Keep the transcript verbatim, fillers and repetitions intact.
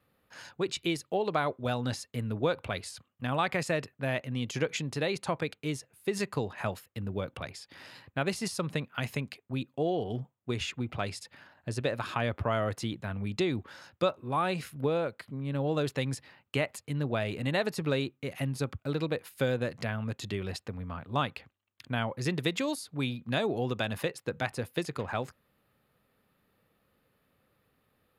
which is all about wellness in the workplace. Now, like I said there in the introduction, today's topic is physical health in the workplace. Now, this is something I think we all wish we placed as a bit of a higher priority than we do. But life, work, you know, all those things get in the way, and inevitably it ends up a little bit further down the to-do list than we might like. Now, as individuals, we know all the benefits that better physical health